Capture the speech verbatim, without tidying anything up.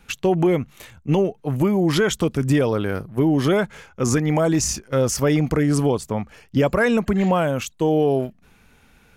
чтобы, ну, вы уже что-то делали, вы уже занимались э, своим производством. Я правильно понимаю, что